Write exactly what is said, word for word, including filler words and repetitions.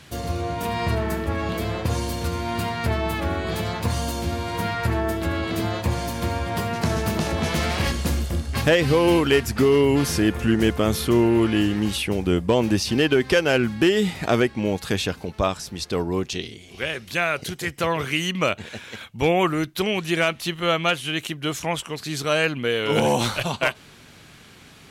Hey ho, let's go, c'est Plume et Pinceau, l'émission de bande dessinée de Canal B, avec mon très cher comparse, mister Roger. Ouais, bien, tout est en rime. Bon, le ton, on dirait un petit peu un match de l'équipe de France contre Israël, mais... Euh... Oh.